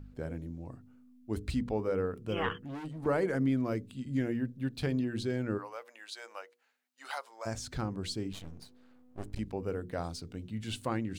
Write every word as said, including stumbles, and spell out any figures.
that anymore with people that are that yeah. are right. I mean, like you know, you're you're ten years in or eleven years in, like you have less conversations with people that are gossiping. You just find your